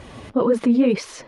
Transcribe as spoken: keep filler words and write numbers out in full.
What was the use?